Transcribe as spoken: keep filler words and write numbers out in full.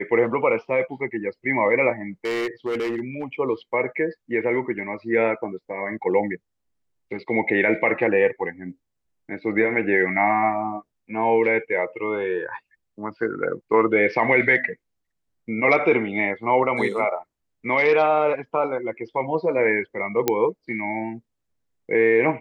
por ejemplo, para esta época que ya es primavera, la gente suele ir mucho a los parques y es algo que yo no hacía cuando estaba en Colombia. Entonces, como que ir al parque a leer, por ejemplo. En estos días me llevé una, una obra de teatro de, ay, ¿cómo es el autor? De Samuel Beckett. No la terminé, es una obra muy Sí. rara. No era esta la, la que es famosa, la de Esperando a Godot, sino, eh, no,